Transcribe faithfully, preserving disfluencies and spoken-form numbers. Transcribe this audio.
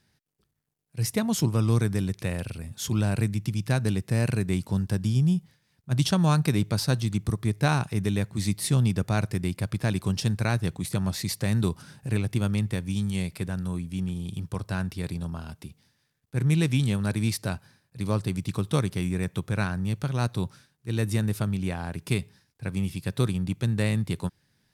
Restiamo sul valore delle terre, sulla redditività delle terre dei contadini, ma diciamo anche dei passaggi di proprietà e delle acquisizioni da parte dei capitali concentrati a cui stiamo assistendo relativamente a vigne che danno i vini importanti e rinomati. Per Mille Vigne è una rivista rivolta ai viticoltori che hai diretto per anni e hai parlato delle aziende familiari che, tra vinificatori indipendenti e con